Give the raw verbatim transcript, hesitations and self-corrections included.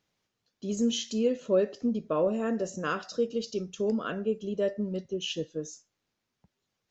Diesem Stil folgten die Bauherren des nachträglich dem Turm angegliederten Mittelschiffes.